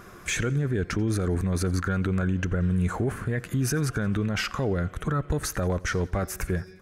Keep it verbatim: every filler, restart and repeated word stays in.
W średniowieczu, zarówno ze względu na liczbę mnichów, jak i ze względu na szkołę, która powstała przy opactwie.